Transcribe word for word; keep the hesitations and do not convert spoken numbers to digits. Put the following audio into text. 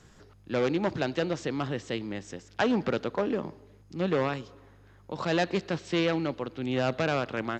Lo venimos planteando hace más de seis meses. ¿Hay un protocolo? No lo hay. Ojalá que esta sea una oportunidad para remar.